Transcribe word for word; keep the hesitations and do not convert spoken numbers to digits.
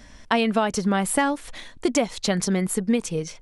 I invited myself, the deaf gentleman submitted.